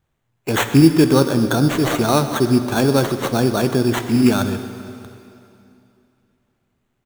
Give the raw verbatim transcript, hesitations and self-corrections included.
Er spielte dort ein ganzes Jahr sowie teilweise zwei weitere Spieljahre.